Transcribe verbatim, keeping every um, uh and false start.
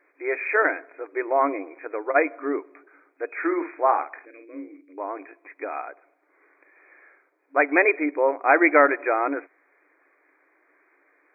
the assurance of belonging to the right group, the true flock that alone belonged to God. Like many people, I regarded John as